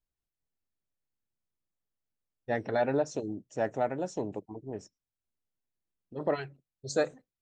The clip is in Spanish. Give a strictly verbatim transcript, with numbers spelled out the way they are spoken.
Se aclara el asunto, se aclara el asunto, ¿cómo que es? No, pero usted,